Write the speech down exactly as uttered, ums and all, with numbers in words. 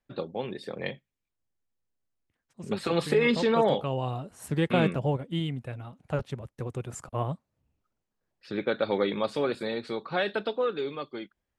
と思うんですよね。そうすまあ、そのると国の政治の、トップとかはすげ替えたうん、方がいいみたいな立場ってことですか？すり替えた方がいい。まあそうですね。そう変えたところでうまくいく。